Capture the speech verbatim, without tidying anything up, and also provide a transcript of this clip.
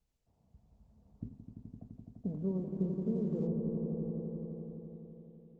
джой включи игру.